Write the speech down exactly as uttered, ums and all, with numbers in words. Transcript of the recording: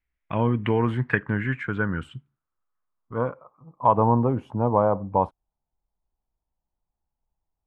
Ama bir doğru düzgün teknolojiyi çözemiyorsun. Ve adamın da üstüne bayağı bir baskı